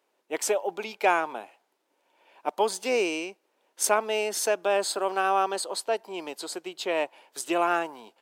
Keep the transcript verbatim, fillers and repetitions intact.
jak se oblíkáme. A později sami sebe srovnáváme s ostatními, co se týče vzdělání,